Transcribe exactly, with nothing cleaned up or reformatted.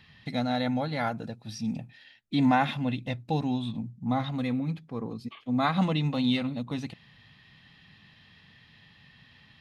Fica na área molhada da cozinha. E mármore é poroso. Mármore é muito poroso. O mármore em banheiro é coisa que